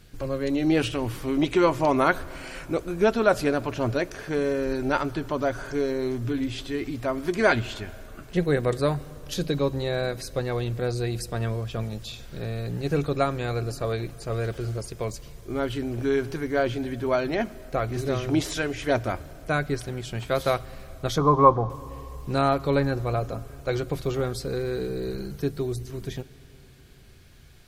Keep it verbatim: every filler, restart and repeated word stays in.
Panowie nie mieszczą w mikrofonach. No, gratulacje na początek. Na Antypodach byliście i tam wygraliście. Dziękuję bardzo. Trzy tygodnie wspaniałej imprezy i wspaniałych osiągnięć. Nie tylko dla mnie, ale dla całej, całej reprezentacji Polski. Marcin, ty wygrałeś indywidualnie? Tak. Jesteś wygrałem... mistrzem świata. Tak, jestem mistrzem świata naszego globu na kolejne dwa lata. Także powtórzyłem tytuł z dwutysięcznego